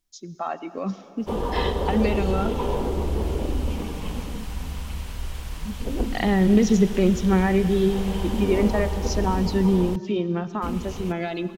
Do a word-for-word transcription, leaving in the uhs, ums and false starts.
Simpatico. Almeno eh, invece se pensi magari di, di diventare il personaggio di un film fantasy, magari in